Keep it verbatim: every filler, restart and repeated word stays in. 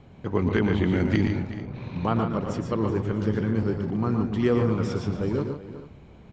Le contemos y me entienden. ¿Van a participar los diferentes gremios de Tucumán nucleados en la sesenta y dos?